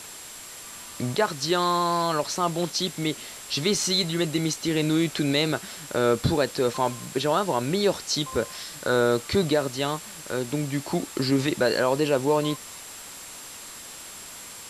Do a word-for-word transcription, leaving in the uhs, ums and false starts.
Gardien, alors c'est un bon type, mais je vais essayer de lui mettre des Mystérienouilles tout de même euh, pour être, enfin j'aimerais avoir un meilleur type euh, que gardien, euh, donc du coup je vais, bah, alors déjà voir